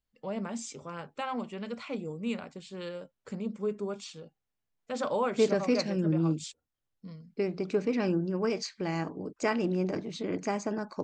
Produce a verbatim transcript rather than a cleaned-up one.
我也蛮喜欢的。当然，我觉得那个太油腻了，就是肯定不会多吃，但是偶尔吃的话，我对的，非感觉常油腻。特别好吃。嗯。对对，就非常油腻，我也吃不来。我家里面的就是家乡的口